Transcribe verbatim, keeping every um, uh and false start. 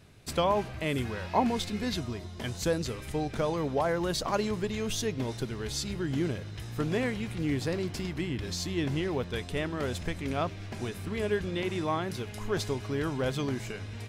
Installed anywhere, almost invisibly, and sends a full-color wireless audio-video signal to the receiver unit. From there, you can use any T V to see and hear what the camera is picking up with three hundred eighty lines of crystal clear resolution.